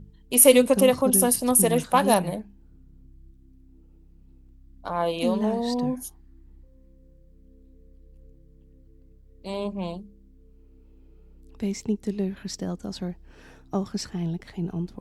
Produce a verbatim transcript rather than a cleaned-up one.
E seria o que eu Então teria condições escolheço uma financeiras de pagar, academia. né? Aí eu não. Läster. Uhum. Wees niet teleurgesteld als er ogenschijnlijk geen antwoord